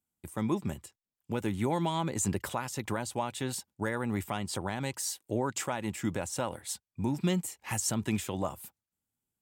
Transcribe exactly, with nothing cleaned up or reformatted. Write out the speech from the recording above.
from movement. Whether your mom is into classic dress watches, rare and refined ceramics, or tried and true bestsellers, Movement has something she'll love.